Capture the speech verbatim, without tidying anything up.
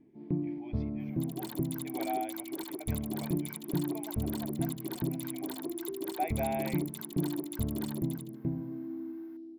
Il faut aussi deux jeux. Et voilà, et moi je vous dis à bientôt pour parler de jeux. Comment ça prend un petit peu de place chez moi. Bye bye.